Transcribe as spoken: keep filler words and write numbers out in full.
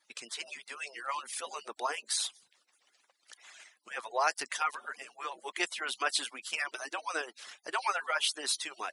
to continue doing your own fill-in-the-blanks. We have a lot to cover, and we'll we'll get through as much as we can. But I don't want to I don't want to rush this too much.